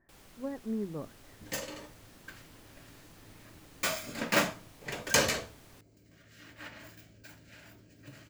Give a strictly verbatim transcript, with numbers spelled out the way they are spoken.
Let me look.